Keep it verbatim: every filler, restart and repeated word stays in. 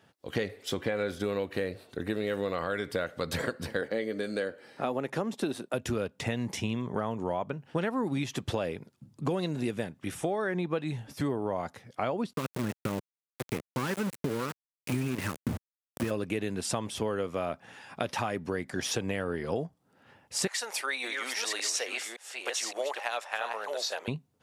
Okay, so Canada's doing okay. They're giving everyone a heart attack, but they're they're hanging in there. Uh, when it comes to uh, to a ten-team round robin, whenever we used to play, going into the event, before anybody threw a rock, I always thought to myself, okay, five and four, you need help to be able to get into some sort of a, a tiebreaker scenario. Six and three, you're, you're usually safe, but you won't have hammer in the semi.